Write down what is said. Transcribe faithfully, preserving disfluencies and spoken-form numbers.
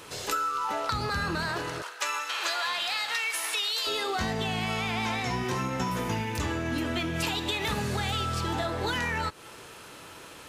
Oh mama, will I ever see you again? You've been taken away to the world.